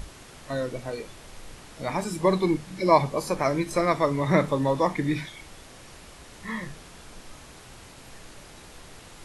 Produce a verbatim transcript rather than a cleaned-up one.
ايوه دي حقيقة. انا حاسس برضو ان انت لو هتقسط على مية سنة فالم... فالموضوع كبير.